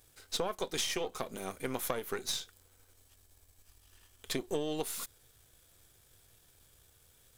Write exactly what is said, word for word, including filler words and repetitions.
So I've got this shortcut now in my favourites to all of